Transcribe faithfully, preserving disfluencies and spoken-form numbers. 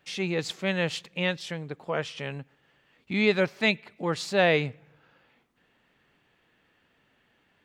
she has finished answering the question, you either think or say,